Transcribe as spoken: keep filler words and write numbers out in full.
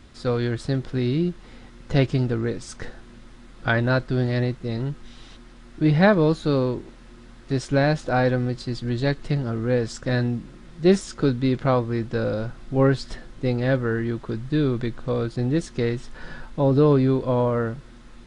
So you're simply taking the risk by not doing anything. We have also this last item, which is rejecting a risk, and this could be probably the worst thing ever you could do, because in this case, although you are